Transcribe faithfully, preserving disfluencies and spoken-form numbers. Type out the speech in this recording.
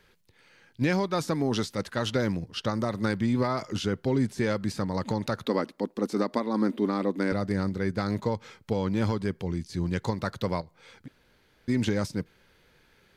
Nehoda sa môže stať každému. Štandardné býva, že polícia by sa mala kontaktovať. Podpredseda parlamentu Národnej rady Andrej Danko po nehode políciu nekontaktoval. Tým, že jasne